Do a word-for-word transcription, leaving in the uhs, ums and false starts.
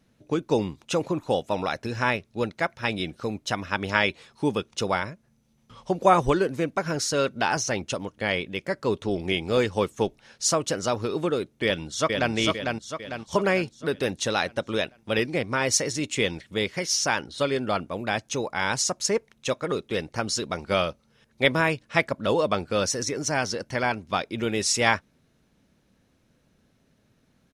cuối cùng trong khuôn khổ vòng loại thứ hai World Cup hai không hai hai khu vực châu Á. Hôm qua, huấn luyện viên Park Hang-seo đã dành chọn một ngày để các cầu thủ nghỉ ngơi hồi phục sau trận giao hữu với đội tuyển Jordani. Hôm nay, đội tuyển trở lại tập luyện và đến ngày mai sẽ di chuyển về khách sạn do Liên đoàn bóng đá châu Á sắp xếp cho các đội tuyển tham dự bảng G. Ngày mai, hai cặp đấu ở bảng G sẽ diễn ra giữa Thái Lan và Indonesia.